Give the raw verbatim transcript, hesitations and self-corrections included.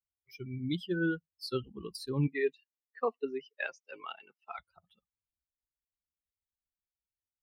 Michel zur Revolution geht, kauft er sich erst einmal eine Fahrkarte.